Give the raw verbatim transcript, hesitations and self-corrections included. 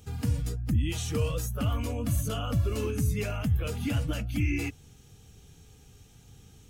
Еще останутся друзья, как я, такие.